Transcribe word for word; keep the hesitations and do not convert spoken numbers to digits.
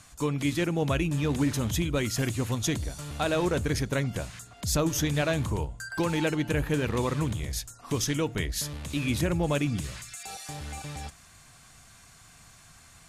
Con Guillermo Mariño, Wilson Silva y Sergio Fonseca. A la hora trece treinta, Sauce Naranjo, con el arbitraje de Robert Núñez, José López y Guillermo Mariño.